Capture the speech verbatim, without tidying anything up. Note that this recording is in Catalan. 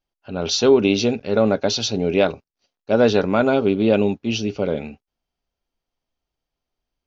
En el seu origen era una casa senyorial, cada germana vivia en un pis diferent.